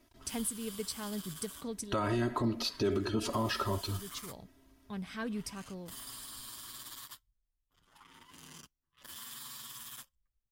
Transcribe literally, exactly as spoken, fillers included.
intensity of the challenge, the difficulty. Daher kommt der Begriff Arschkarte. On how you tackle